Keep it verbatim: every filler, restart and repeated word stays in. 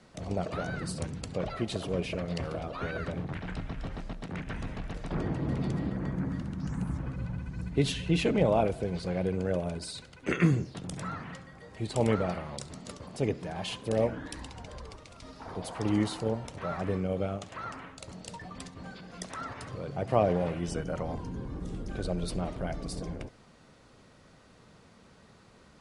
I'm not route distant, but Peaches was showing me a route the other day. He, sh he showed me a lot of things like I didn't realize. He told me about, um, it's like a dash throw. It's pretty useful that I didn't know about. But I probably won't use it at all because I'm just not practicing it.